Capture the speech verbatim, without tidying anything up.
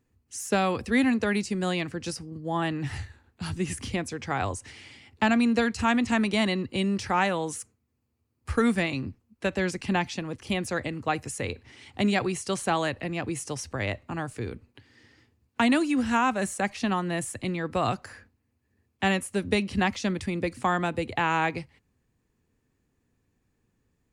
So three hundred thirty-two million dollars for just one of these cancer trials. And I mean, they're time and time again in, in trials proving that there's a connection with cancer and glyphosate. And yet we still sell it, and yet we still spray it on our food. I know you have a section on this in your book, and it's the big connection between big pharma, big ag.